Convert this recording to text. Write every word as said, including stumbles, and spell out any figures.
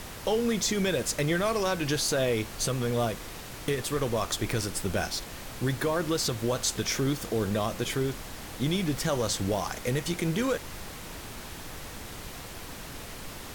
only two minutes, and you're not allowed to just say something like, it's Riddlebox because it's the best. Regardless of what's the truth or not the truth, you need to tell us why. And if you can do it